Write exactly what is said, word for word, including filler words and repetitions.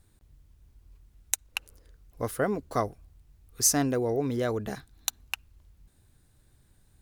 Wɔfrɛ me Kwaw osiane dɛ wɔwoo me Yawda.